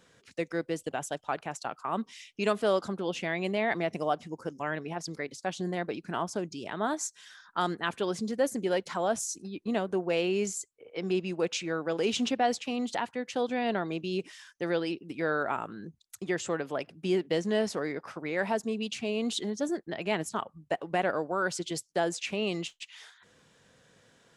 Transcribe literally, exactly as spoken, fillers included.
The group is the best life podcast dot com. If you don't feel comfortable sharing in there, I mean, I think a lot of people could learn, and we have some great discussion in there, but you can also D M us um, after listening to this and be like, tell us, you, you know, the ways and maybe which your relationship has changed after children, or maybe the really your, um, your sort of like be business or your career has maybe changed. And it doesn't, again, it's not be- better or worse. It just does change